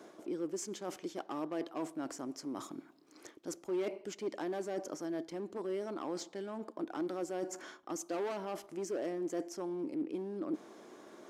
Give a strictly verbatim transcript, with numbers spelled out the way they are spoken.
auf ihre wissenschaftliche Arbeit aufmerksam zu machen. Das Projekt besteht einerseits aus einer temporären Ausstellung und andererseits aus dauerhaft visuellen Setzungen im Innen- und